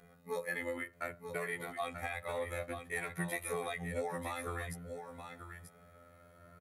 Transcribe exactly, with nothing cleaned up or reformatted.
Well, anyway, we I don't need to unpack all of that, but in a particular, like, warmongering, warmongering.